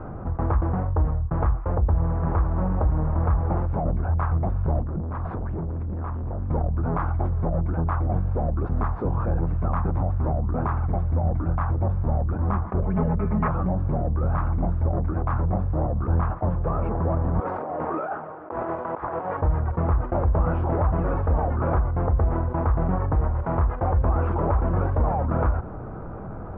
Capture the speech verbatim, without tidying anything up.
Ensemble, ce serait si simple d'être ensemble. Ensemble, ensemble, nous pourrions devenir un ensemble. Ensemble, ensemble, enfin je crois qu'il me semble. Enfin je crois qu'il me semble. Enfin je crois qu'il me semble.